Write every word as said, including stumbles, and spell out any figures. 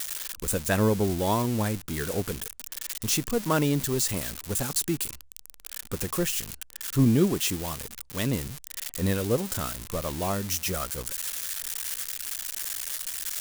with a venerable long white beard, opened it, and she put money into his hand without speaking. But the Christian, who knew what she wanted, went in, and in a little time brought a large jug of